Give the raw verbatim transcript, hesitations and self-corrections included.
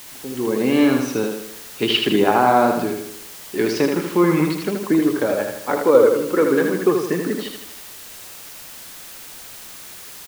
com doença, resfriado. Eu sempre fui muito tranquilo, cara. Agora, um problema que eu sempre tive